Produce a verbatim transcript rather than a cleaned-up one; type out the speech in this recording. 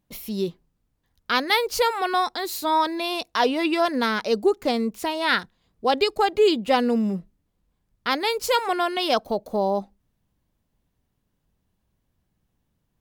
fie. Anankyɛmono nson ne ayoyo na egu kɛntɛn a wɔde kɔdi dwa no mu. Anankyɛmono no yɛ kɔkɔɔ.